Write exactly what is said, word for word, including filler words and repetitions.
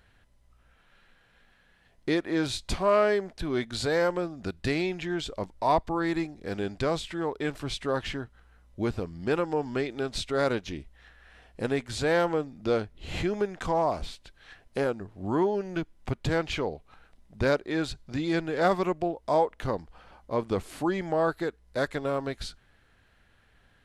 It is time to examine the dangers of operating an industrial infrastructure with a minimum maintenance strategy, and examine the human cost and ruined potential that is the inevitable outcome of the free market economics.